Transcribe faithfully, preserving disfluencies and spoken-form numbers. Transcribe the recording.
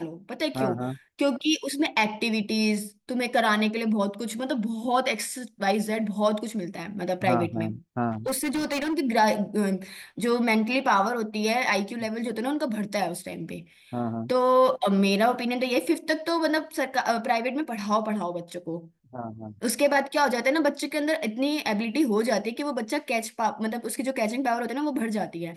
लो, पता है हाँ क्यों? हाँ। क्योंकि उसमें एक्टिविटीज तुम्हें कराने के लिए बहुत कुछ, मतलब बहुत एक्स वाई जेड बहुत कुछ मिलता है, मतलब हाँ प्राइवेट हाँ। में। हाँ उससे जो होता है ना उनकी ग्रा- जो मेंटली पावर होती है, आई क्यू लेवल जो होता है ना उनका बढ़ता है उस टाइम पे। हाँ। हाँ तो अ, मेरा ओपिनियन तो ये, फिफ्थ तक तो मतलब सरकार प्राइवेट में पढ़ाओ पढ़ाओ बच्चों को। हाँ। हाँ उसके बाद क्या हो जाता है ना, बच्चे के अंदर इतनी एबिलिटी हो जाती है कि वो बच्चा कैच पा मतलब उसकी जो कैचिंग पावर होती है ना वो बढ़ जाती है।